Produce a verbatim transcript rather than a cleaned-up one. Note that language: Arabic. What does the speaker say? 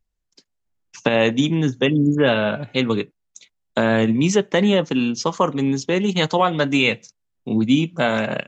فدي بالنسبه لي ميزه حلوه جدا. آه، الميزه التانيه في السفر بالنسبه لي هي طبعا الماديات. ودي ب-